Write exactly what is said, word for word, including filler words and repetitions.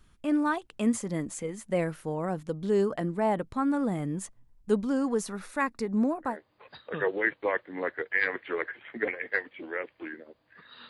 In like incidences, therefore, of the blue and red upon the lens, the blue was refracted more by... Like I waist blocked him like an amateur, like some kind of amateur wrestler, you know.